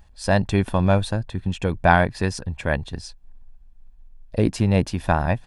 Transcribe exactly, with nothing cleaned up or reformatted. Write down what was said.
sent to Formosa to construct barracks and trenches. eighteen eighty-five,